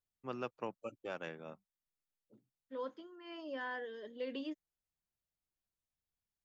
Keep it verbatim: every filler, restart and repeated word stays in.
मतलब प्रॉपर क्या रहेगा? क्लोथिंग में यार, लेडीज